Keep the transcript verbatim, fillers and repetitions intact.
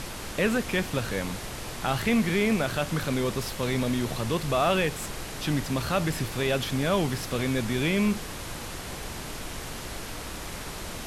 איזה כיף לכם. האחים גרין, אחת מחנויות הספרים המיוחדות בארץ, שמתמחה בספרי יד שנייה ובספרים נדירים,